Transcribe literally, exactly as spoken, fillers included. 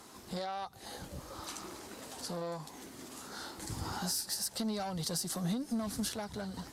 Ja. So. Das, das kenne ich auch nicht, dass sie von hinten auf dem Schlag landen.